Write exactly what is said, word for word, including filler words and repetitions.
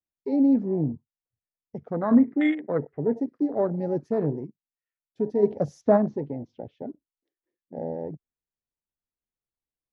any room, economically or politically or militarily, to take a stance against Russia. Uh,